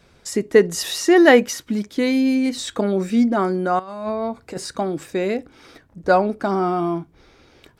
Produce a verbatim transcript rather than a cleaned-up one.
C'était difficile à expliquer ce qu'on vit dans le Nord, qu'est-ce qu'on fait. Donc, en,